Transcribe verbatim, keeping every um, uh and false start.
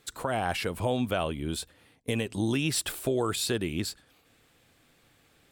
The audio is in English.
crash of home values in at least four cities.